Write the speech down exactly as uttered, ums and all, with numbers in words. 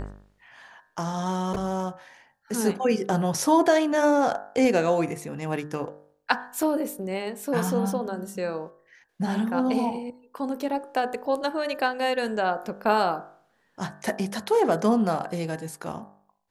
ああ、すはい。ごい、あの、壮大な映画が多いですよね、割と。あ、そうですね。そうそうそうなんですああ、よ。なるほなんか、えど。ー、このキャラクターってこんな風に考えるんだとか、あ、た、え、例えばどんな映画ですか？